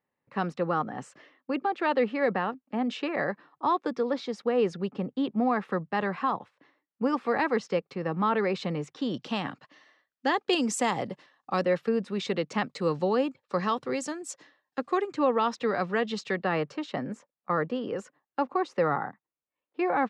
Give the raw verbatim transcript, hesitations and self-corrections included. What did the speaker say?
comes to wellness, we'd much rather hear about and share all the delicious ways we can eat more for better health. We'll forever stick to the moderation is key camp. That being said, are there foods we should attempt to avoid for health reasons? According to a roster of registered dietitians, R Ds, of course there are. Here are